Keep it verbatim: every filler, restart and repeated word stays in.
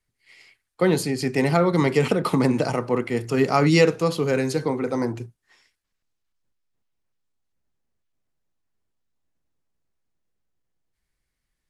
Coño, si, si tienes algo que me quieras recomendar, porque estoy abierto a sugerencias completamente.